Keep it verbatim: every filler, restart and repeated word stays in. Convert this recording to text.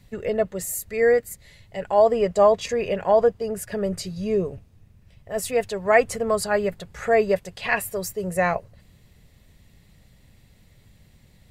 you end up with spirits, and all the adultery and all the things come into you. And that's why you have to write to the Most High. You have to pray. You have to cast those things out.